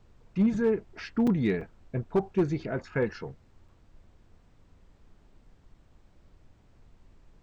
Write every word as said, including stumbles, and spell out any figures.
Diese Studie entpuppte sich als Fälschung.